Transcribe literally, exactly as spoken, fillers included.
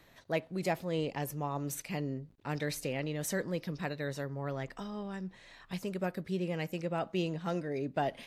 like we definitely as moms can understand, you know, certainly competitors are more like, oh, I'm, I think about competing and I think about being hungry, but